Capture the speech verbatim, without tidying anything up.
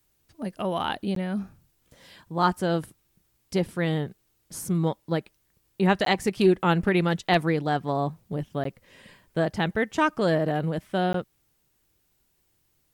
like a lot, you know? Lots of different small, like you have to execute on pretty much every level with like the tempered chocolate and with the